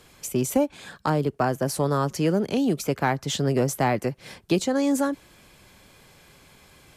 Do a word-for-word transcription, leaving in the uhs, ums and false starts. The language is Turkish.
ise aylık bazda son altı yılın en yüksek artışını gösterdi. Geçen ayın zam